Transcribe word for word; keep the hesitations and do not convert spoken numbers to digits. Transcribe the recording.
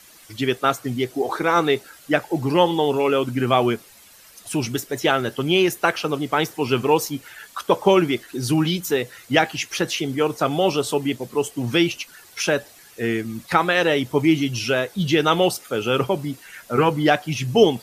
w dziewiętnastym wieku ochrany, jak ogromną rolę odgrywały służby specjalne. To nie jest tak, szanowni państwo, że w Rosji ktokolwiek z ulicy, jakiś przedsiębiorca może sobie po prostu wyjść przed kamerę i powiedzieć, że idzie na Moskwę, że robi, robi jakiś bunt.